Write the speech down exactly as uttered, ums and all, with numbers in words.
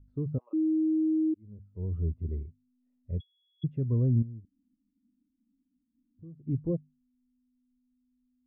Иисусом родились служителей. Эта встреча была не Иисус и после